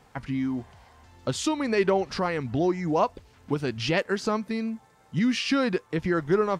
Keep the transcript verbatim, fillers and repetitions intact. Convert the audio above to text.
after you, assuming they don't try and blow you up with a jet or something, you should, if you're a good enough